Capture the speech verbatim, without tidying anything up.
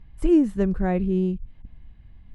"Seize them!" cried he.